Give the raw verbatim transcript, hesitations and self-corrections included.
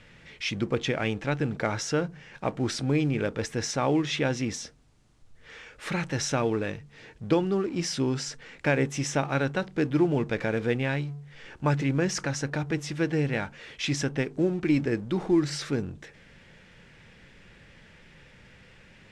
Și după ce a intrat în casă, a pus mâinile peste Saul și a zis: Frate Saule, Domnul Iisus, care ți s-a arătat pe drumul pe care veneai, m-a trimis ca să capeți vederea și să te umpli de Duhul Sfânt.